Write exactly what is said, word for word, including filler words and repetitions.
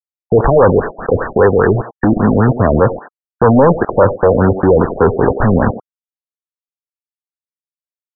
Apologists of slavery, beaten in canvas, were more successful in the field of social opinion.